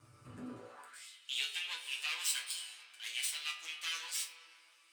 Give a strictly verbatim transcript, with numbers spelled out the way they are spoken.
Y yo tengo apuntados aquí. Ahí están apuntados